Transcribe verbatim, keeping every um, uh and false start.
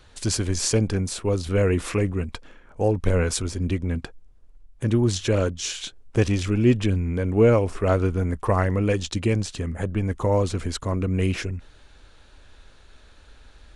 The justice of his sentence was very flagrant. All Paris was indignant, and it was judged that his religion and wealth, rather than the crime alleged against him, had been the cause of his condemnation.